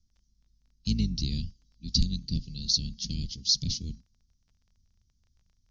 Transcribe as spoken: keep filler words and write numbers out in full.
In India, lieutenant governors are in charge of special